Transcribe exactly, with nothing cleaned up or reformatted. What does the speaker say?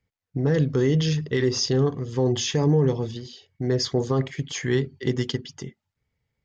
Maelbrigte et les siens vendent chèrement leur vie, mais sont vaincus, tués et décapités.